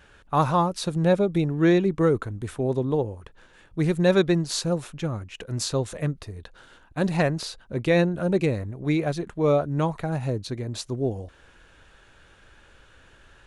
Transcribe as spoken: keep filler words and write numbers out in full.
Our hearts have never been really broken before the Lord. We have never been self-judged and self-emptied, and hence, again and again, we as it were knock our heads against the wall.